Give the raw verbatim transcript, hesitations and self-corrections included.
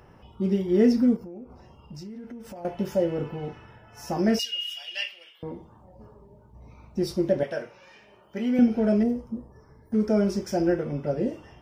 ఇది age group zero to forty five వరకు సమ్మెస్డ్ five lakh వరకు తీసుకుంటే బెటర్. ప్రీమియం కూడా టూ థౌజండ్ సిక్స్ హండ్రెడ్ ఉంటుంది.